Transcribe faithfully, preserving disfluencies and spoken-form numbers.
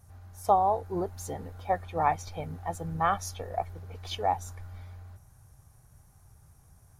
Sol Liptzin characterized him as a master of the picturesque.